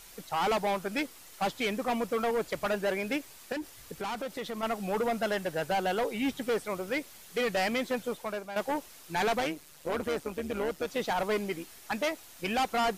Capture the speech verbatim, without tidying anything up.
చాలా బాగుంటుంది. ఫస్ట్ ఎందుకు అమ్ముతుండవో చెప్పడం జరిగింది. ఈ ప్లాట్ వచ్చేసి మనకు మూడు వందల రెండు గజాలలో ఈస్ట్ ఫేస్ ఉంటుంది. దీని డైమెన్షన్ చూసుకుంటే మనకు నలభై రోడ్ ఫేస్ ఉంటుంది. లోతు వచ్చేసి అరవై ఎనిమిది అంటే విల్లా